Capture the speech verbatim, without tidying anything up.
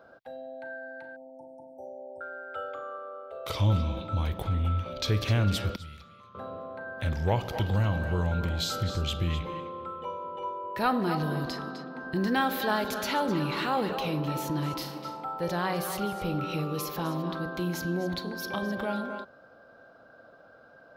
Come, my queen, take hands with me, and rock the ground whereon these sleepers be. Come, my lord, and in our flight tell me how it came this night, that I sleeping here was found with these mortals on the ground.